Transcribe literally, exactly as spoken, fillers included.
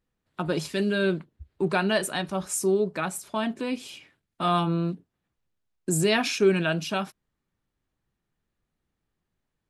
Aber ich finde, Uganda ist einfach so gastfreundlich, ähm, sehr schöne Landschaft.